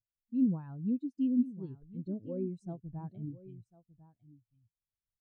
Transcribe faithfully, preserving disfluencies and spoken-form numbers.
Meanwhile, you just eat and sleep and don't worry yourself about anything.